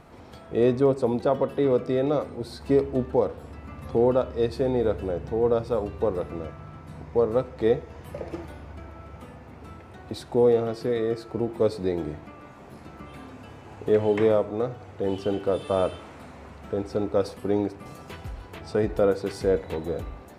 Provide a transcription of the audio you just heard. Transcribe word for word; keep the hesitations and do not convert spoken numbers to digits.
ये जो चमचा पट्टी होती है ना, उसके ऊपर थोड़ा ऐसे नहीं रखना है, थोड़ा सा ऊपर रखना है। ऊपर रख के इसको यहाँ से ये स्क्रू कस देंगे। ये हो गया अपना टेंशन का तार, टेंशन का स्प्रिंग सही तरह से सेट हो गया।